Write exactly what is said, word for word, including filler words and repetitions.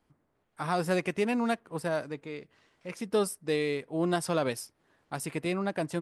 Ajá, o sea, de que tienen una, o sea, de que éxitos de una sola vez. Así que tienen una canción